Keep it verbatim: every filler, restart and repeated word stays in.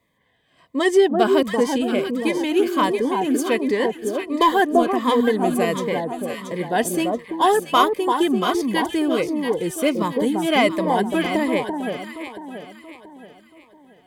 مجھے بہت خوشی ہے کہ میری خاتون انسٹرکٹر بہت متحمل مزاج ہے۔ ریورسنگ اور پارکنگ کی مشق کرتے ہوئے اس سے واقعی میرا اعتماد بڑھتا ہے۔